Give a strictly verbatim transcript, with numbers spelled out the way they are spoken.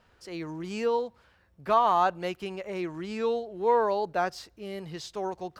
a real God making a real world that's in historical